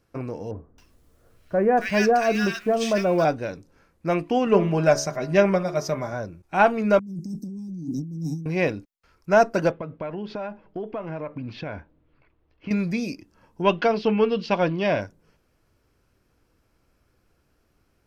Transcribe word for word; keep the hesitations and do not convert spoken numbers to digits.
ng noo. Kaya't hayaan mo siyang manawagan ng tulong mula sa kanyang mga kasamahan. Amin naman tatawagin ang mga anghel na tagapagparusa upang harapin siya. Hindi, huwag kang sumunod sa kanya.